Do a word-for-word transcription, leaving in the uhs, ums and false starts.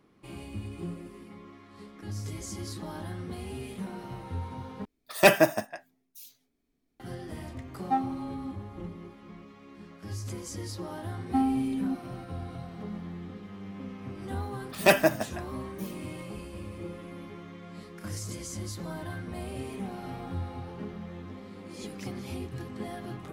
This is what I'm made of. Let go. Cause this is what I'm made of. No one can control me. Cause this is what I'm made of. You can hate but never